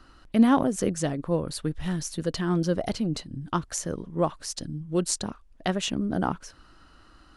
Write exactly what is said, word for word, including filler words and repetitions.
In our zigzag course we passed through the towns of Ettington, Oxhill, Roxton, Woodstock, Evesham, and Oxford.